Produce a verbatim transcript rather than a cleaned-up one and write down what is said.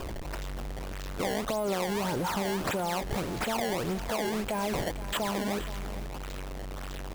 嗰個老人去咗坪洲永東街食齋